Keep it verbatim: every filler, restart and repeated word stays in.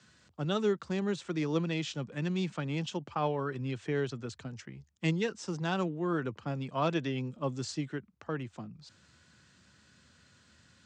Another clamors for the elimination of enemy financial power in the affairs of this country, and yet says not a word upon the auditing of the secret party funds.